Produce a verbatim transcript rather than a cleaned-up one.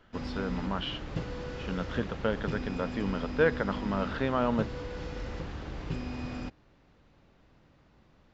רוצה ממש שנתחיל את הפרק הזה, כי לדעתי הוא מרתק. אנחנו מארחים היום את